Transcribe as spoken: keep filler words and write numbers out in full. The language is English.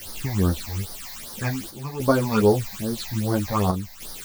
humorously, and little by little, as he went on,